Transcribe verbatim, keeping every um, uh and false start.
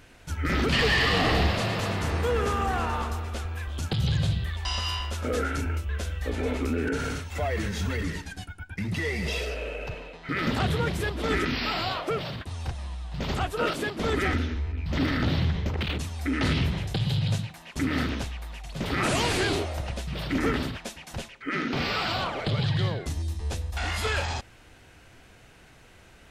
Fighters ready. Engage. Tatsumaki Senpuja! Tatsumaki Senpuja! Let's go.